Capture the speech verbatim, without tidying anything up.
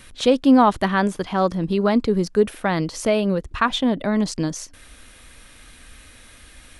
Shaking off the hands that held him, he went to his good friend, saying with passionate earnestness,